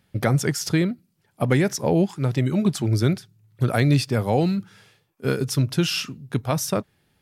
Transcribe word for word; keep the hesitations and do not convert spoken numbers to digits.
ganz extrem. Aber jetzt auch, nachdem wir umgezogen sind und eigentlich der Raum äh, zum Tisch gepasst hat,